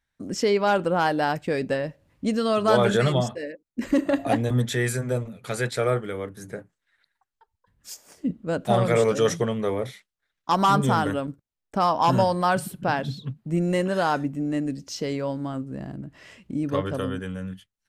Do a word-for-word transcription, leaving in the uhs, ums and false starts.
şey vardır hala köyde. Gidin oradan Var canım dinleyin ha. işte. Annemin çeyizinden kaset çalar bile var bizde. Ve tamam Ankaralı işte. Coşkun'um da var. Aman Dinliyorum ben. tanrım. Tamam ama Hı. onlar süper. Dinlenir abi dinlenir hiç şey olmaz yani. İyi Tabii tabii bakalım. dinlenir.